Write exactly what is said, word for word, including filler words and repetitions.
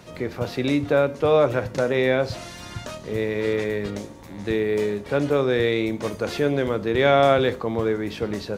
que facilita todas las tareas eh, de, tanto de importación de materiales como de visualización.